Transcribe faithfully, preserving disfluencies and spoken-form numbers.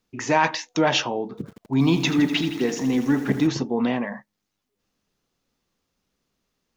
exact threshold, we need to repeat this in a reproducible manner.